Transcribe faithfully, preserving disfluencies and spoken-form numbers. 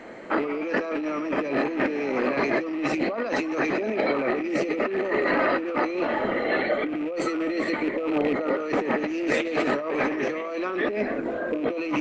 regresar nuevamente al frente de la gestión municipal, haciendo gestiones por la experiencia que tengo. Creo que Uruguay se merece que podamos dejar toda esta experiencia y este trabajo que se me llevó adelante con toda la